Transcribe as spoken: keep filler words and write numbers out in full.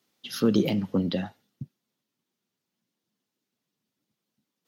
Für die Endrunde.